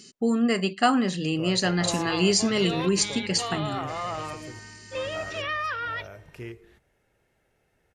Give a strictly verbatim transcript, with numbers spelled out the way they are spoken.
punt dedica unes línies al nacionalisme lingüístic espanyol.